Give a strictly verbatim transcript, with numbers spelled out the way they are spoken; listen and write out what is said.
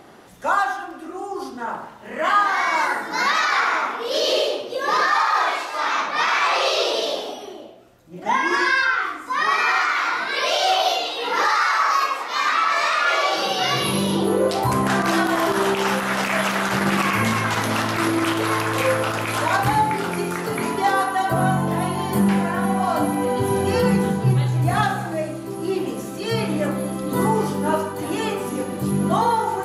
Скажем дружно. Раз, два, три, елочка, гори! Не гори? Раз, два, три, елочка, гори! Заботитесь, ребята, построить работы. Девочки, ясной и весельем нужно в третьем новом